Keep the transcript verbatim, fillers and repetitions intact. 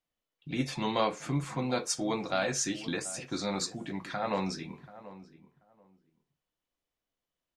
Lied Nummer fünfhundertzweiunddreißig lässt sich besonders gut im Kanon singen.